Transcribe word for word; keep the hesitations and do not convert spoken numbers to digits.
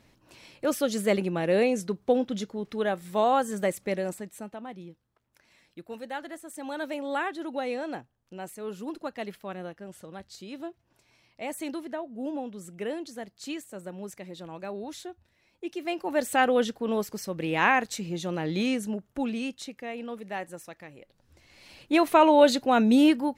Eu sou Gisele Guimarães, do Ponto de Cultura Vozes da Esperança de Santa Maria. E o convidado dessa semana vem lá de Uruguaiana, nasceu junto com a Califórnia da canção nativa, é sem dúvida alguma um dos grandes artistas da música regional gaúcha e que vem conversar hoje conosco sobre arte, regionalismo, política e novidades da sua carreira. E eu falo hoje com um amigo,